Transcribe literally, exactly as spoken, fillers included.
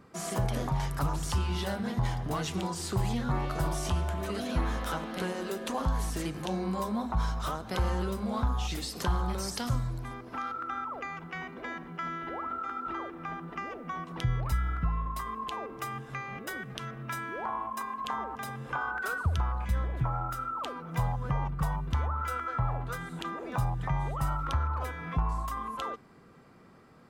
C'était comme si jamais, moi je m'en souviens, comme si plus rien. Rappelle-toi ces bons moments, rappelle-moi juste un instant.